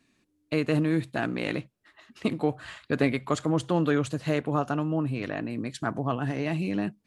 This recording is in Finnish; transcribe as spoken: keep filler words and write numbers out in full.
ei tehnyt yhtään mieli. Niin kuin jotenkin, koska musta tuntui just, että he ei puhaltanut mun hiileen, niin miksi mä puhallan heidän hiileen.